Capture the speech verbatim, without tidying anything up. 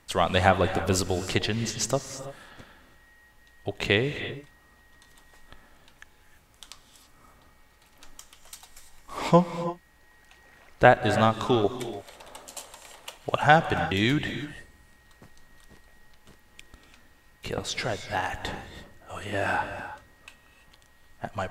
It's around. They have like the visible kitchens and stuff. Okay. Huh? That is not cool. What happened, dude? Okay, let's try that. Oh yeah. At my